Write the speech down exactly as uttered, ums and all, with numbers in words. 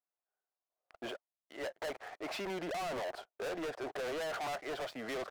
Dus ja, kijk, ik zie nu die Arnold. Hè, die heeft een carrière gemaakt. Eerst was hij wereld